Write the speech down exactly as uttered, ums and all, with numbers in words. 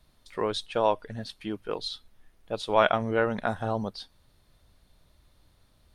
destroys chalk in his pupils. That's why I'm wearing a helmet.